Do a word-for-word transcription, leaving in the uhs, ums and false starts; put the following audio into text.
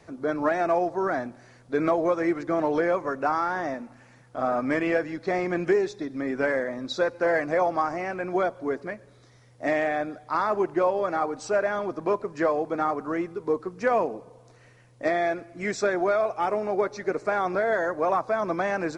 and been ran over and didn't know whether he was going to live or die. And uh, many of you came and visited me there and sat there and held my hand and wept with me. And I would go and I would sit down with the book of Job and I would read the book of Job. And you say, well, I don't know what you could have found there. Well, I found a man as